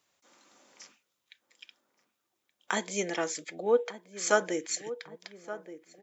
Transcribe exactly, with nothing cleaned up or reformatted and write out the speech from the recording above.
один раз в год сады цветут